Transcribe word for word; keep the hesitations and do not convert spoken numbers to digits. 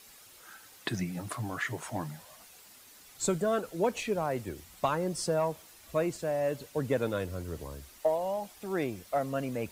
to the infomercial formula. So Don, what should I do? Buy and sell, place ads, or get a nine hundred line? All three are money makers.